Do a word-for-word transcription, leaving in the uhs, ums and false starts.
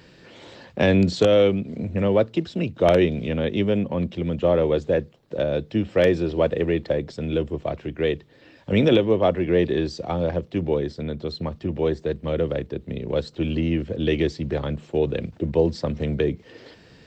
And so, you know, what keeps me going, you know, even on Kilimanjaro was that uh, two phrases, whatever it takes, and live without regret. I mean, the live without regret is I have two boys, and it was my two boys that motivated me, was to leave a legacy behind for them, to build something big.